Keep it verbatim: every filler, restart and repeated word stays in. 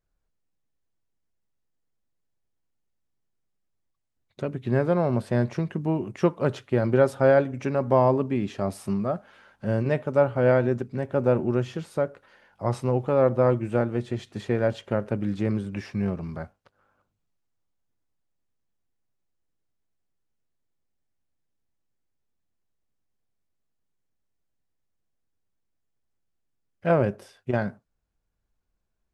Tabii ki, neden olmasın yani, çünkü bu çok açık yani, biraz hayal gücüne bağlı bir iş aslında. Ee, ne kadar hayal edip ne kadar uğraşırsak aslında o kadar daha güzel ve çeşitli şeyler çıkartabileceğimizi düşünüyorum ben. Evet yani,